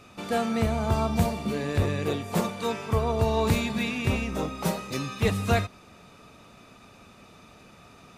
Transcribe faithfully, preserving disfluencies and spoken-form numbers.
Dame a morder el fruto prohibido, empieza